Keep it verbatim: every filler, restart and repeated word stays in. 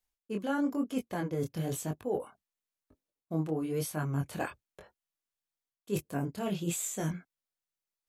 Ibland går Gittan dit och hälsar på. Hon bor ju i samma trapp. Gittan tar hissen.